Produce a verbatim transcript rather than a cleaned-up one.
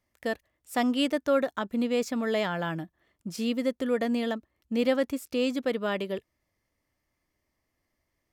ക്കർ സംഗീതത്തോട് അഭിനിവേശമുള്ളയാളാണ്. ജീവിതത്തിലുടനീളം നിരവധി സ്റ്റേജ് പരിപാടികൾ